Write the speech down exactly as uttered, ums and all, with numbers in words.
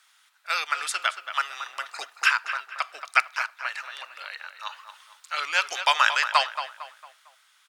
เออมันรู้สึกแบบมันมันขลุกขลักมันตะกุกตะกักไปทั้งหมดเลยอ่ะเนาะเออเลือกกลุ่มเป้าหมายไม่ตรง